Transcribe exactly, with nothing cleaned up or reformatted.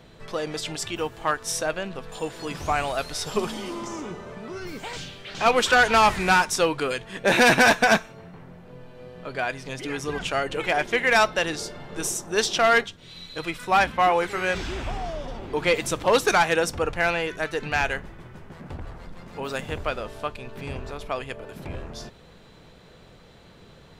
play Mister Mosquito Part seven, the hopefully final episode. And we're starting off not so good. Oh god, he's gonna do his little charge. Okay, I figured out that his this this charge, if we fly far away from him, okay, it's supposed to not hit us, but apparently that didn't matter. Or was I hit by the fucking fumes? I was probably hit by the fumes.